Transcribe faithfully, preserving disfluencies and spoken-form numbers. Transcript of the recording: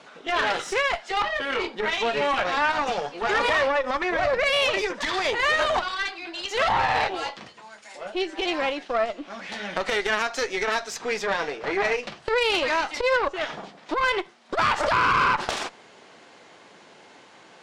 Yeah, that's it. Two. You're footing. Ow. Wait, wait, wait, let me read. What are you doing? On your knees. He's getting ready for it. Okay. Okay, you're gonna have to. You're gonna have to squeeze around me. Are you ready? Three, two, one, blast off!